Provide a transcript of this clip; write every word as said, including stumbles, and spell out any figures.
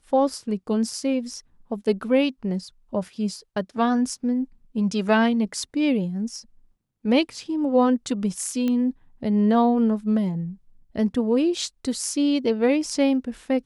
falsely conceives of the greatness of his advancement in divine experience, makes him want to be seen and known of men, and to wish to see the very same perfect